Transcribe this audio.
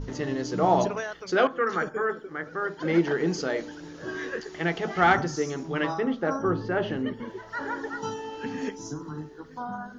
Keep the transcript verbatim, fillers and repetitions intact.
tinnitus at all. So that was sort of my first, my first major insight. And I kept practicing, and when I finished that first session,